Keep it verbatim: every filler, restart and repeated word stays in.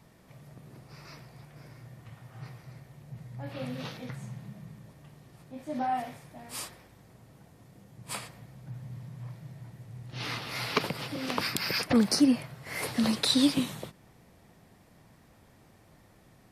Okay, it's it's about to start. Não me quire, não me quire.